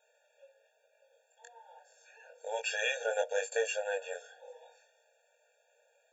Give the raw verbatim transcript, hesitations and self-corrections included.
лучшие игры на плейстейшн один.